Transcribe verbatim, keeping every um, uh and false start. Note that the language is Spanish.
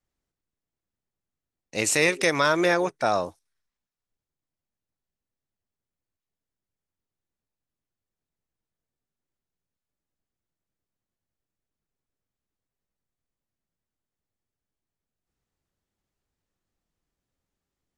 Ese es el que más me ha gustado.